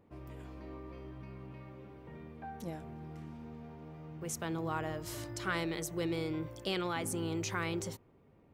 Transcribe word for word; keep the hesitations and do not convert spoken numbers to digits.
Yeah. Yeah. We spend a lot of time as women analyzing and trying to